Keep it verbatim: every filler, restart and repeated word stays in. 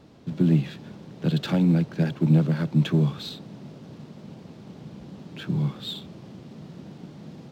Believe that a time like that would never happen to us. To us.